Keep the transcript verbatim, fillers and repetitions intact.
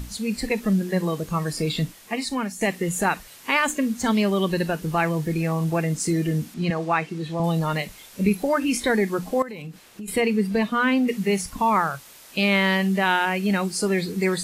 So we took it from the middle of the conversation. I just want to set this up. I asked him to tell me a little bit about the viral video and what ensued and, you know, why he was rolling on it. And before he started recording, he said he was behind this car. And, uh, you know, so there's there was